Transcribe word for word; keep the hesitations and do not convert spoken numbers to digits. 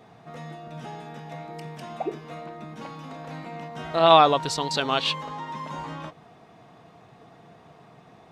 Oh, I love this song so much.